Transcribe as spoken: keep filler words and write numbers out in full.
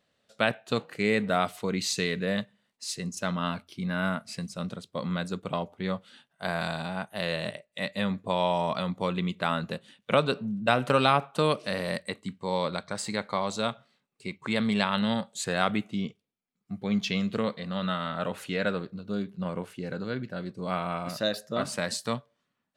Aspetto che da fuorisede, senza macchina, senza un traspo un mezzo proprio, ehm, è è è un po' è un po' limitante. Però d d'altro lato è è tipo la classica cosa che qui a Milano, se abiti un po' in centro e non a Roffiera, dove da dove no, Roffiera, dove abitavi tu? A A Sesto? a Sesto?